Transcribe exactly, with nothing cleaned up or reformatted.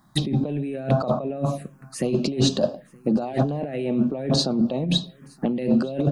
people, we are couple of cyclists, a gardener I employed sometimes, and a girl